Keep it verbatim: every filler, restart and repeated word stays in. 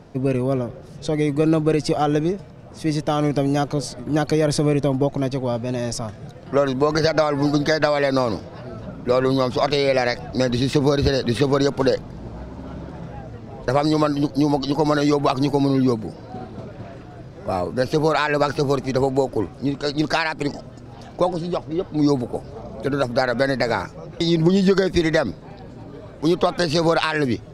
bëri wala soog yi gën na bëri ci àll bi fii si temps bi tam ñàkk ñàkk yar safari tam bokk na ci quoi benn instant. loolu boo gisee dawal buñ koy dawalee noonu loolu ñoom su oto yi la rek mais du si chauffeur yi de du chauffeur yëpp de dafa am ñu mën ñu ko mën a yóbbu ak ñu ko mënul yóbbu waaw de chauffeur àll ba ak chauffeur fii dafa bokkul ñun ñun car rapide kooku si jox bi yëpp mu yóbbu ko te du def dara benn dégât. ñun bu ñu jógee fii di dem bu ñu toppee chauffeur àll bi